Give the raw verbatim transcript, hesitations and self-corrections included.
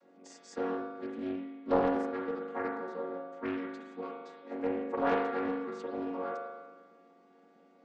So if you notice that the particles are free to float and then fly toward the crystal inlet,